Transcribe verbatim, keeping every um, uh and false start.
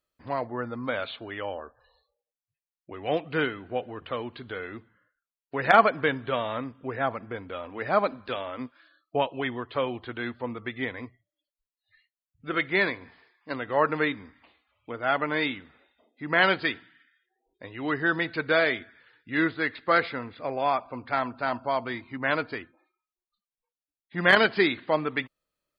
while we're in the mess we are. We won't do what we're told to do. We haven't been done. We haven't been done. We haven't done what we were told to do from the beginning. The beginning in the Garden of Eden with Adam and Eve. Humanity. And you will hear me today use the expressions a lot from time to time, probably humanity. Humanity from the beginning.